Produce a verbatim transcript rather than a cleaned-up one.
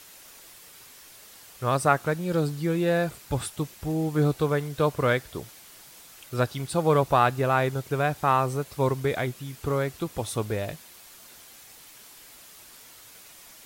No a základní rozdíl je v postupu vyhotovení toho projektu. Zatímco Vodopád dělá jednotlivé fáze tvorby í té projektu po sobě,